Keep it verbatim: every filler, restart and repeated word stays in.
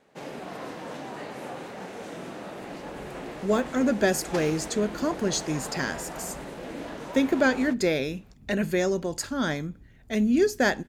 What are the best ways to accomplish these tasks? Think about your day and available time and use that